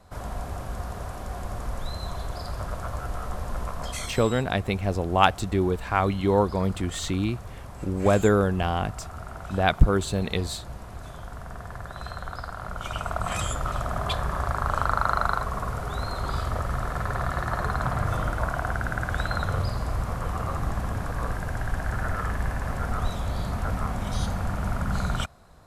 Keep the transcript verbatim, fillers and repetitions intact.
Children, I think, has a lot to do with how you're going to see whether or not that person is